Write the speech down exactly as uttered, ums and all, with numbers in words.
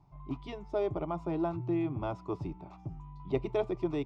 Y quién sabe para más adelante más cositas. Y aquí está la sección de